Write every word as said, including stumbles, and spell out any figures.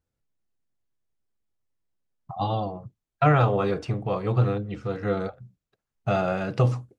哦，当然我有听过，有可能你说的是呃豆腐